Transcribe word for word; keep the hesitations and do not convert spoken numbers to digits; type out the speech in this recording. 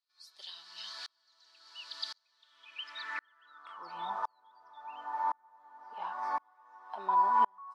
zdrowia, czuję, jak emanują